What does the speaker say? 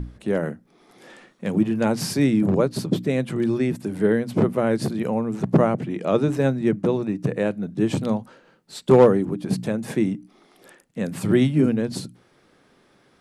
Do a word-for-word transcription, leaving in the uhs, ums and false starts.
backyard. And we do not see what substantial relief the variance provides to the owner of the property other than the ability to add an additional story, which is ten feet, and three units